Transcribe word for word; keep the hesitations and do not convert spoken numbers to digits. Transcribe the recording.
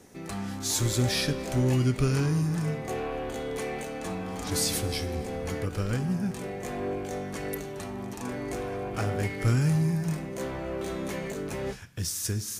Sous un chapeau de paille, je siffle un jus de papaye. Avec paille, S S